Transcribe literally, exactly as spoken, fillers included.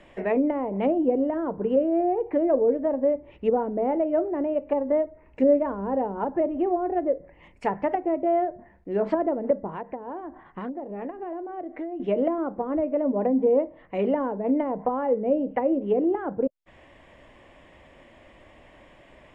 வெண்ணெய் நெய் எல்லாம் அப்படியே கீழே ஒழுகிறது. இவா மேலையும் நனைக்கிறது, கீழே ஆறா பெருகி ஓடுறது. சத்தத்தை கேட்டு யசோதை வந்து பார்த்தா அங்கே ரணகளமாக இருக்குது. எல்லா பானைகளும் உடஞ்சி எல்லாம் வெண்ணெய் பால் நெய் தயிர் எல்லாம் அப்படி